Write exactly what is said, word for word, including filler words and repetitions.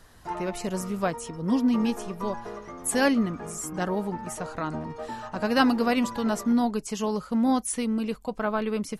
И вообще развивать его. Нужно иметь его цельным, здоровым и сохранным. А когда мы говорим, что у нас много тяжелых эмоций, мы легко проваливаемся